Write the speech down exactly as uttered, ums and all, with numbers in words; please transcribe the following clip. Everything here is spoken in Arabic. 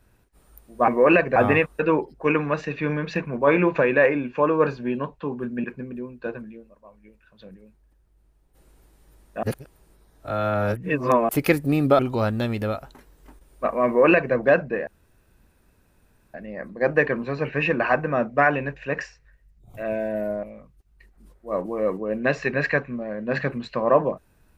وبقول لك ده بعدين اه. ابتدوا كل ممثل فيهم يمسك موبايله فيلاقي الفولورز بينطوا بال اتنين مليون تلاتة مليون اربعة مليون خمسة مليون. آه، ايه نظام؟ فكرة مين بقى الجهنمي ده بقى؟ ما ما بقول لك ده بجد يعني. يعني بجد كان مسلسل فاشل لحد ما اتباع لنتفليكس. آه و- و- والناس الناس كانت الناس كانت مستغربة.